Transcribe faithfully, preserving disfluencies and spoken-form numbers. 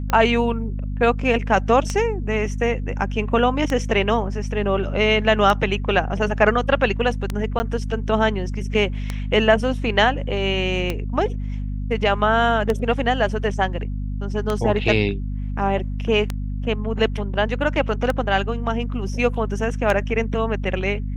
Hay un, creo que el catorce de este, de- aquí en Colombia se estrenó, se estrenó eh, la nueva película. O sea, sacaron otra película después no sé cuántos tantos años, que es que el Lazos Final, eh, ¿cómo es? Se llama Destino Final, Lazos de Sangre. Entonces no sé Ok, ahorita, a ver qué, qué mood le pondrán. Yo creo que de pronto le pondrán algo más inclusivo, como tú sabes que ahora quieren todo meterle